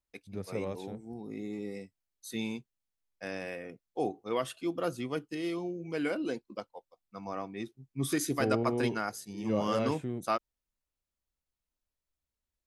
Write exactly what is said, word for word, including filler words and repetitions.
Equipe Do aí Ancelotti, né? novo e sim, é, pô, eu acho que o Brasil vai ter o melhor elenco da Copa, na moral mesmo. Não sei se vai dar pra Pô, treinar assim em eu, um eu ano, acho. sabe?